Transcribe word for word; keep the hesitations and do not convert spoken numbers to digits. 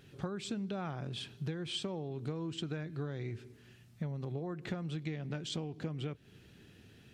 person dies, their soul goes to that grave. And when the Lord comes again, that soul comes up